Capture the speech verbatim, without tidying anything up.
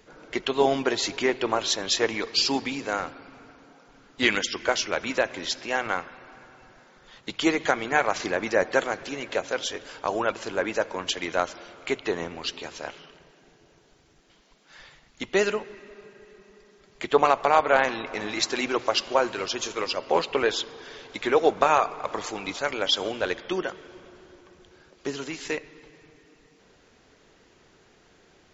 que todo hombre, si quiere tomarse en serio su vida, y en nuestro caso la vida cristiana, y quiere caminar hacia la vida eterna, tiene que hacerse alguna vez en la vida con seriedad. ¿Qué tenemos que hacer? Y Pedro, que toma la palabra en, en este libro pascual de los Hechos de los Apóstoles y que luego va a profundizar en la segunda lectura, Pedro dice: